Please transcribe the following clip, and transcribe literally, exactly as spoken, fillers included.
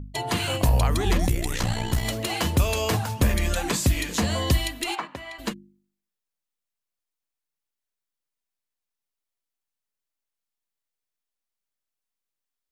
Oh, I really need it. Oh, baby, let me see it.